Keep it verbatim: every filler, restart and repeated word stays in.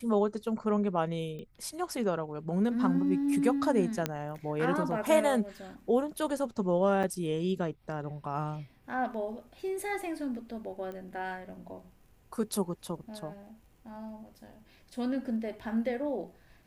먹을 때 좀 그런 게 많이 신경 쓰이더라고요. 먹는 방법이 규격화돼 음. 있잖아요. 뭐 예를 아, 들어서 맞아요, 회는 맞아. 오른쪽에서부터 먹어야지 예의가 있다던가. 아, 뭐, 흰살 생선부터 먹어야 된다, 이런 거. 그쵸, 그쵸, 그쵸. 네. 아, 맞아요. 저는 근데 반대로